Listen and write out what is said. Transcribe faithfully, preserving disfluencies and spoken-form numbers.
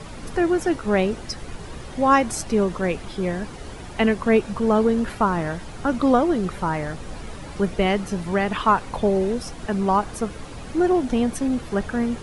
There was a great, wide steel grate here, and a great glowing fire, a glowing fire, with beds of red-hot coals and lots of little dancing, flickering